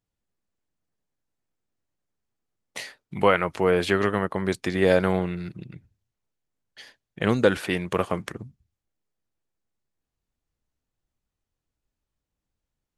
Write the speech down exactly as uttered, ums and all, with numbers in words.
Bueno, pues yo creo que me convertiría en un, en un delfín, por ejemplo.